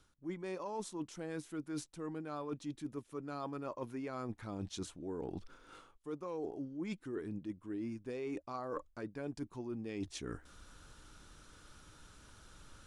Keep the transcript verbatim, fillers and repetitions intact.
We may also transfer this terminology to the phenomena of the unconscious world, for though weaker in degree, they are identical in nature.